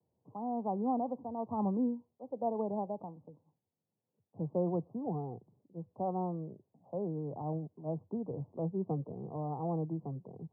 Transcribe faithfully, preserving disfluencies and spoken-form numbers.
friends, like, you don't ever spend no time with me. What's a better way to have that conversation? To say what you want. Just tell them, hey, I, let's do this. Let's do something. Or I want to do something.